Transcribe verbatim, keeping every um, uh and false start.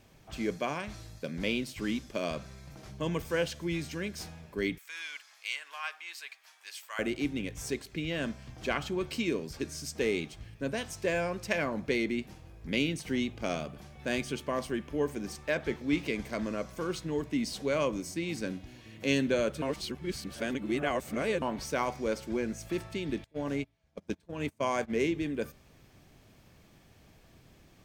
To you by the Main Street Pub, home of fresh squeezed drinks, great food, and live music. This Friday evening at six p.m., Joshua Keels hits the stage. Now that's downtown, baby. Main Street Pub. Thanks to sponsor report for this epic weekend coming up, first Northeast swell of the season. And uh, to our along southwest winds fifteen to twenty, up to twenty-five, maybe even to